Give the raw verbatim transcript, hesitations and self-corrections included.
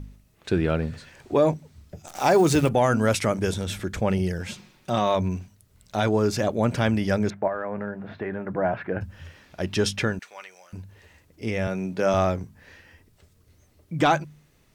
to the audience? Well, I was in the bar and restaurant business for twenty years. Um, I was at one time the youngest bar owner in the state of Nebraska. I just turned twenty-one and uh, got